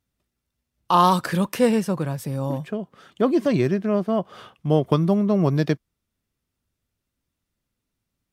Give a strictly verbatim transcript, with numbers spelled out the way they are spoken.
아 그렇게 해석을 하세요. 그렇죠. 여기서 예를 들어서 뭐 권성동 원내대